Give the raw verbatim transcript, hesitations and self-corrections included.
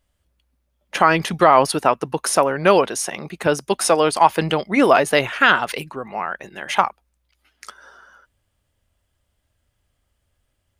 trying to browse without the bookseller noticing, because booksellers often don't realize they have a grimoire in their shop.